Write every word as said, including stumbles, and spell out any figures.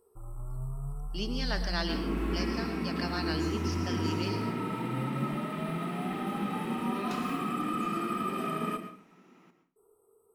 Línia lateral incompleta i acabant al mig del nivell.